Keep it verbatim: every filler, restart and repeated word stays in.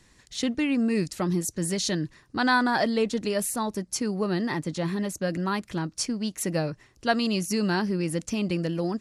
should be removed from his position. Manana allegedly assaulted two women at a Johannesburg nightclub two weeks ago. Dlamini Zuma, who is attending the launch,